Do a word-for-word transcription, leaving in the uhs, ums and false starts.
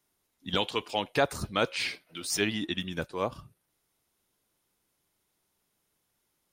Il entreprend quatre matchs de séries éliminatoires.